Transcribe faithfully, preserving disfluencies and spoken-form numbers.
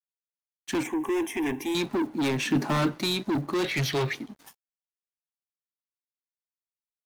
这出歌剧的第一部，也是他第一部歌剧作品。